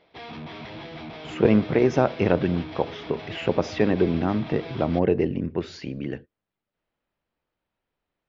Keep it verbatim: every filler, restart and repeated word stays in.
Sua impresa era ad ogni costo e sua passione dominante l'amore dell'impossibile.